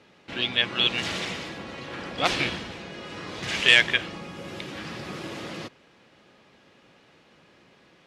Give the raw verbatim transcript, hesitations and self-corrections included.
Wegen der blöden Waffenstärke.